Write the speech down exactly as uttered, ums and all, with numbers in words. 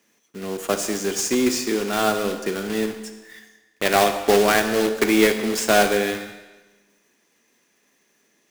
não faço exercício, nada ultimamente. Era algo que para o ano eu queria começar a,